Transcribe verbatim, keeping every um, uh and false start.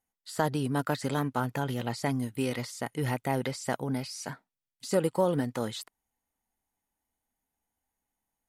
Sadi makasi lampaan taljalla sängyn vieressä yhä täydessä unessa. Se oli kolmentoista.